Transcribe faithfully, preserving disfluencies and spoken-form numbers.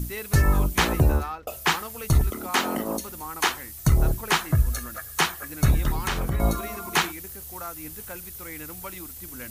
தேர்வில் தோல்வியடைந்ததால் மன உளைச்சலுக்கு ஆளான ஒன்பது மாணவர்கள் தற்கொலை செய்து கொண்டுள்ளனர். இதனிடையே மாணவர்கள் விபரீத முடிவை எடுக்கக்கூடாது என்று கல்வித்துறையினரும் வலியுறுத்தி உள்ளனர்.